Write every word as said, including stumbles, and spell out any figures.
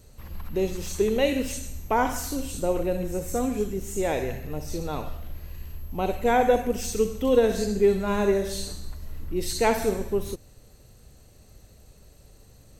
Desde os primeiros passos da organização judiciária nacional, marcada por estruturas embrionárias e escassos recursos